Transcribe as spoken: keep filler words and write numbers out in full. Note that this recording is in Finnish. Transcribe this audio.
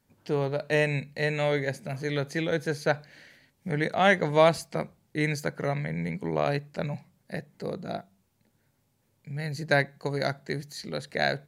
Tuota, en, en oikeastaan silloin. Silloin itse asiassa me oli aika vasta Instagramin niin kuin laittanut, että tuota, me en sitä kovin aktiivisesti silloin käyttänyt.